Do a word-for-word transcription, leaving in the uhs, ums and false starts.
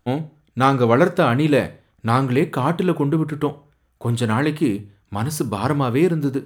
நாங்க வளர்த்த அணில நாங்களே காட்டுல கொண்டு விட்டுட்டோம். கொஞ்ச நாளைக்கு மனசு பாரமாவே இருந்தது.